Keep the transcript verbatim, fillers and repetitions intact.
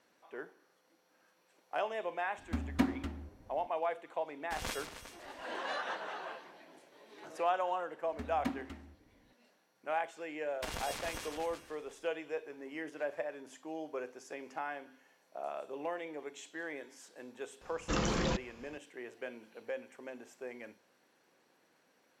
I only have a master's degree. I want my wife to call me master. So I don't want her to call me doctor. No, actually, uh, I thank the Lord for the study that in the years that I've had in school, but at the same time, uh, the learning of experience and just personal study and ministry has been, been a tremendous thing. And